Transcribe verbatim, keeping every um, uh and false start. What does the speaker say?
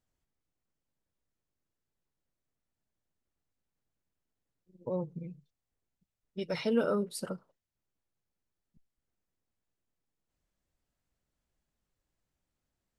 اه، بيبقى حلو قوي بصراحة.